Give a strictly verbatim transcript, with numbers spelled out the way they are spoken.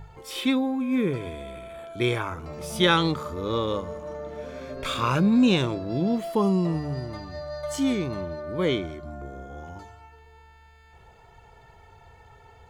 秋月两相和，潭面无风镜未磨。